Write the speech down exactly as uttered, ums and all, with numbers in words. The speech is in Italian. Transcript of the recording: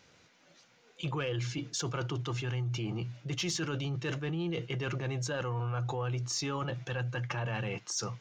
I Guelfi, soprattutto fiorentini, decisero di intervenire ed organizzarono una coalizione per attaccare Arezzo.